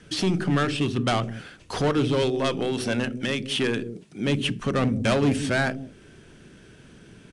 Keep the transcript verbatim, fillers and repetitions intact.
I've seen commercials about cortisol levels and it makes you makes you put on belly fat.